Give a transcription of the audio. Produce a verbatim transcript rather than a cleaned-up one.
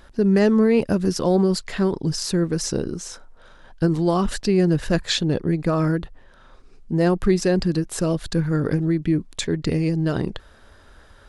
The memory of his almost countless services and lofty and affectionate regard now presented itself to her and rebuked her day and night.